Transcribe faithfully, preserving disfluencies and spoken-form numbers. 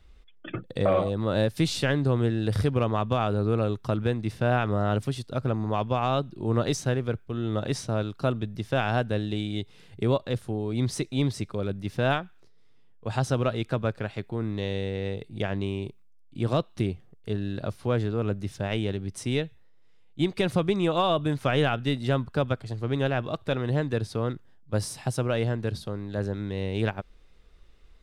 آه. فيش عندهم الخبرة مع بعض هذول القلبين دفاع، ما عرفوش يتأقلموا مع بعض، وناقصها ليفربول ناقصها القلب الدفاع هذا اللي يوقف ويمسك يمسك ولا الدفاع. وحسب رأيي كبك رح يكون يعني يغطي الأفواج هذول الدفاعية اللي بتصير. يمكن فابينيو اه بينفع يلعب جنب كبك عشان فابينيو لعب أكتر من هندرسون، بس حسب رأيي هندرسون لازم يلعب